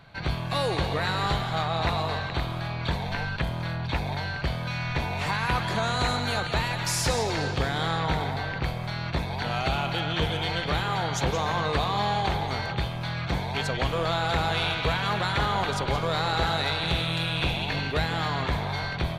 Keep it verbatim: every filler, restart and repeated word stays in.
Oh, groundhog, how come your back's so brown? I've been living in the ground so darn long. It's a wonder I ain't ground round. It's a wonder I ain't